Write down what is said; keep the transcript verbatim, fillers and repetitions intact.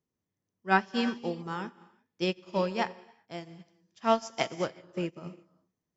Rahim Omar, Tay Koh Yat and Charles Edward Faber.